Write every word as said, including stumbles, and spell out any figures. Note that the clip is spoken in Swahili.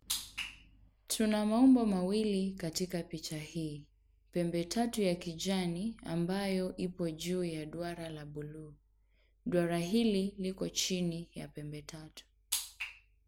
Tuna maumbo mawili katika picha hii. Pembe tatu ya kijani ambayo ipo juu ya duara la buluu. Duara hili liko chini ya pembe tatu.